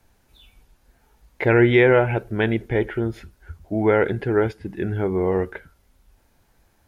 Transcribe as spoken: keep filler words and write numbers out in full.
Carriera had many patrons who were interested in her work.